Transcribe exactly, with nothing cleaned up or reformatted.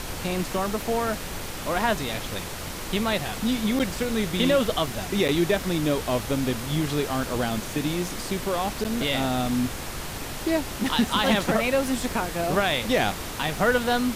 Kane Storm before, or has he actually? He might have. You, you would certainly be... He knows of them. Yeah, you definitely know of them. They usually aren't around cities super often. Yeah. Um, yeah. I, I like have tornadoes in Chicago. Right. Yeah. I've heard of them.